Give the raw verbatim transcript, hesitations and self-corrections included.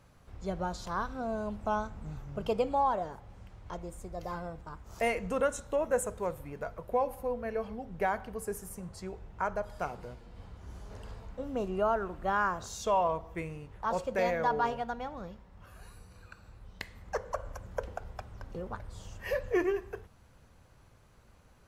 De abaixar a rampa, uhum. porque demora a descida da rampa. É, durante toda essa tua vida, qual foi o melhor lugar que você se sentiu adaptada? O melhor lugar? Shopping, acho hotel. Acho que dentro da barriga da minha mãe. Eu acho.